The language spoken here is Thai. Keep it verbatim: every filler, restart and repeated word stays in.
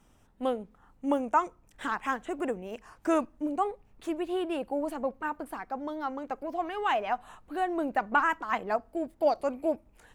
มึงมึงต้องหาทางช่วยกูเดี๋ยวนี้คือมึงต้องคิดวิธีดีกูสามารถมาปรึกษากับมึงอะมึงแต่กูทนไม่ไหวแล้วเพื่อนมึงจะบ้าตายแล้วกูโกรธจนกู